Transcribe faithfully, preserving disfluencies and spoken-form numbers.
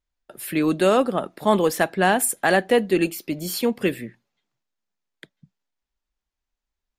Fléau-d'Ogre prendre sa place à la tête de l'expédition prévue.